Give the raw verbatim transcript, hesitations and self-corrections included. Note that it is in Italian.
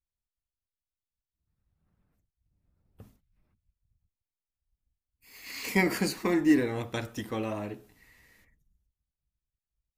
Cosa vuol dire non ho particolari?